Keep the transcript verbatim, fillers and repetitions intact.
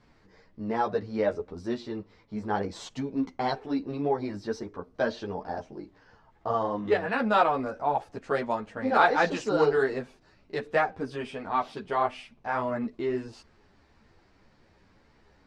Now that he has a position, he's not a student athlete anymore. He is just a professional athlete. Um, yeah, and I'm not on the off the Trayvon train. No, I, I just, just a, wonder if if that position opposite Josh Allen is